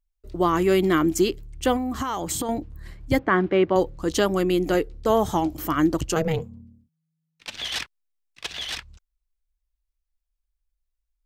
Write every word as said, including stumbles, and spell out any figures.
華裔男子曾孝松一旦被捕，佢將會面對多項販毒罪名。